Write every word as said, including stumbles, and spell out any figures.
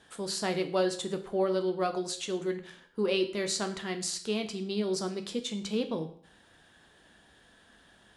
sight it was to the poor little Ruggles children, who ate their sometimes scanty meals on the kitchen table.